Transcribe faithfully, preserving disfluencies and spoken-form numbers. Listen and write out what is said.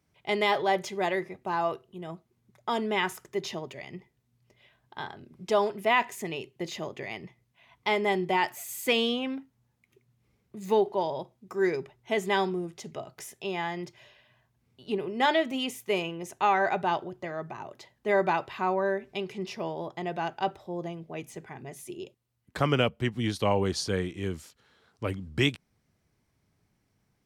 And that led to rhetoric about, you know, unmask the children, um, don't vaccinate the children. And then that same vocal group has now moved to books. And, you know, none of these things are about what they're about. They're about power and control and about upholding white supremacy. Coming up, people used to always say if, like, big